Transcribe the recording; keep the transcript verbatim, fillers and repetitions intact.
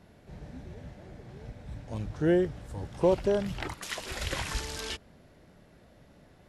On pray for cotton.